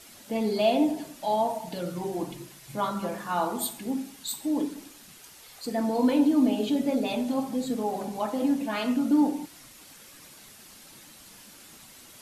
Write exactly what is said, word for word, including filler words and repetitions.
The length of the road from your house to school. So the moment you measure the length of this road, what are you trying to do?